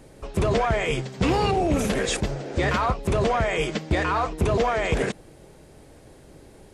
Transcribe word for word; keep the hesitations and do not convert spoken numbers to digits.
the way. Move! Get out the way. Get out the way.